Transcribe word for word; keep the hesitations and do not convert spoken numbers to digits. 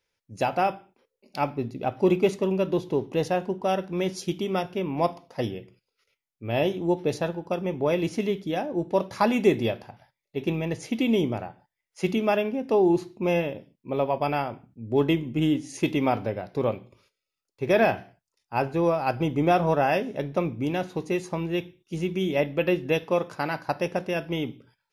ज़्यादा आप आपको रिक्वेस्ट करूँगा दोस्तों, प्रेशर कुकर में सीटी मार के मत खाइए। मैं वो प्रेशर कुकर में बॉयल इसीलिए किया, ऊपर थाली दे दिया था, लेकिन मैंने सीटी नहीं मारा। सीटी मारेंगे तो उसमें मतलब अपना बॉडी भी सीटी मार देगा तुरंत, ठीक है ना। आज जो आदमी बीमार हो रहा है, एकदम बिना सोचे समझे किसी भी एडवर्टाइज देखकर खाना खाते खाते आदमी